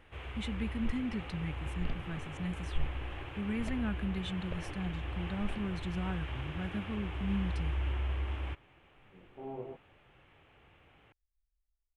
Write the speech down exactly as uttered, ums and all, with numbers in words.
We should be contented to make the sacrifices necessary. We're raising our condition to the standard called out for as desirable by the whole community.